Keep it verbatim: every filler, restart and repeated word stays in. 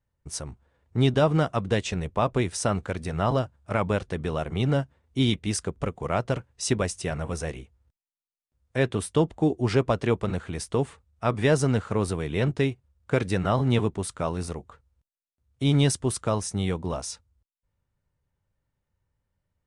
недавно обдаченный папой в сан кардинала Роберто Белармино и епископ-прокуратор Себастьяно Вазари. Эту стопку уже потрепанных листов, обвязанных розовой лентой, кардинал не выпускал из рук и не спускал с нее глаз.